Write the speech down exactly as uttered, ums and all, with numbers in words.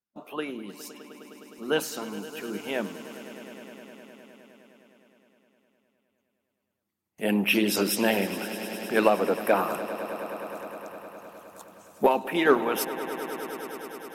Please listen to him. In Jesus' name, beloved of God. While Peter was